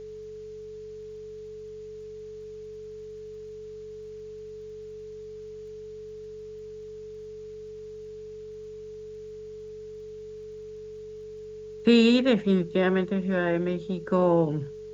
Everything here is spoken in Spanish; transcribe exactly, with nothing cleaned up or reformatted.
Sí, definitivamente Ciudad de México.